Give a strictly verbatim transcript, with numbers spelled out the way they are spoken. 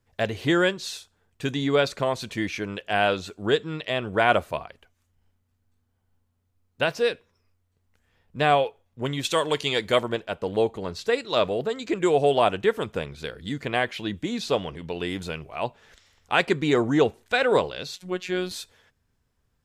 adherence to the U S Constitution as written and ratified. That's it. Now, when you start looking at government at the local and state level, then you can do a whole lot of different things there. You can actually be someone who believes in, well, I could be a real federalist, which is